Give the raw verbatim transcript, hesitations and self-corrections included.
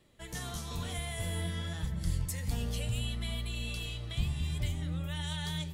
Till he came and he made it right.